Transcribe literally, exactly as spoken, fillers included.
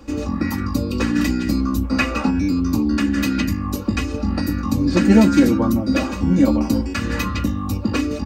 それ寺内がよんばんなんだ。意味わからん。